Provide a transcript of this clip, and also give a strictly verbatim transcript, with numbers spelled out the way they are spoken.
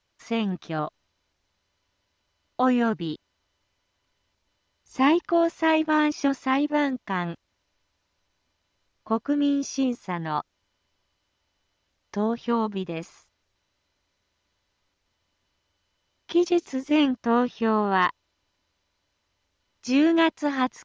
選挙および最高裁判所裁判官国民審査の投票日です。期日前投票はじゅうがつはつ